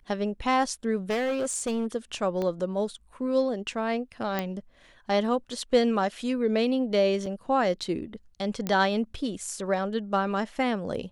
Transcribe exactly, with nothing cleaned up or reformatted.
Having passed through various scenes of trouble of the most cruel and trying kind, I had hoped to spend my few remaining days in quietude, and to die in peace, surrounded by my family.